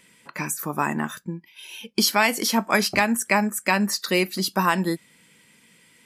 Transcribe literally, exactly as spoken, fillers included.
Podcast vor Weihnachten. Ich weiß, ich habe euch ganz, ganz, ganz sträflich behandelt.